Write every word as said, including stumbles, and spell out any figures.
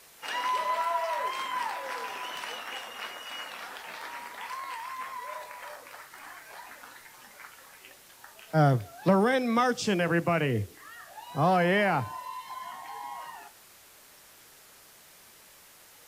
Uh, Loren Marchand, everybody. Oh, yeah.